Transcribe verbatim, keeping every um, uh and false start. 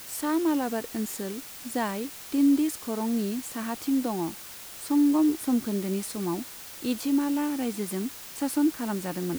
सा मालाबार ओनसोल, जाय टिन्डिस खरंनि साहाथिं दङ, संगम समखोन्दोनि समाव एझिमाला रायजोजों सासन खालामजादोंमोन।